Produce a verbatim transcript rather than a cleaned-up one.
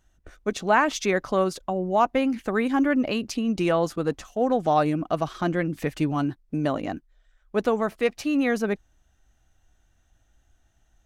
which last year closed a whopping three hundred eighteen deals with a total volume of one hundred fifty-one million dollars. With over fifteen years of